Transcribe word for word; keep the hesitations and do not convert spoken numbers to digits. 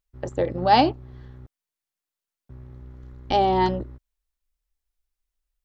a certain way. And